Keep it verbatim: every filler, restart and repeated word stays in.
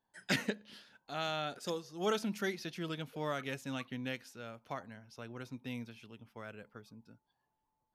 uh, so, so what are some traits that you're looking for, I guess, in like your next uh, partner? It's like, what are some things that you're looking for out of that person to